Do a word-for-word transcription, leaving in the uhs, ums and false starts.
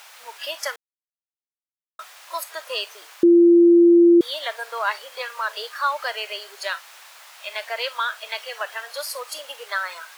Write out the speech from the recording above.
मूंखे कुफ़्त थिए थी, ईअं लॻंदो आहे ॼण मां ॾेखाव करे रही हुजां, इन करे मां इन खे वठण जो सोचींदी बि न आहियां।